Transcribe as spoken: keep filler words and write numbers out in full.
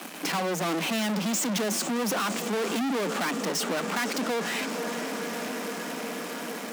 Towels on hand, he suggests schools opt for indoor practice, where practical